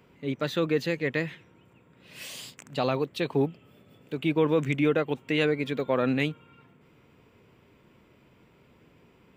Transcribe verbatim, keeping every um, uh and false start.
এই পাশেও গেছে কেটে, জ্বালা করছে খুব। তো কি করব, ভিডিওটা করতেই হবে, কিছু তো করার নেই।